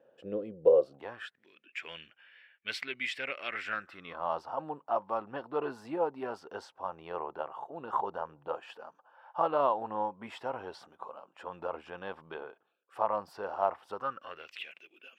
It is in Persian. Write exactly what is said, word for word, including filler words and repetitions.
نوعی بازگشت بود، چون مثل بیشتر آرژانتینی ها از همون اول مقدار زیادی از اسپانیا رو در خون خودم داشتم. حالا اونو بیشتر حس میکنم، چون در ژنو به فرانسه حرف زدن عادت کرده بودم.